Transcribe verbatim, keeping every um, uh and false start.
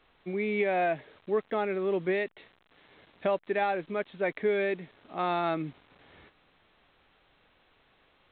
We uh, worked on it a little bit, helped it out as much as I could. Um,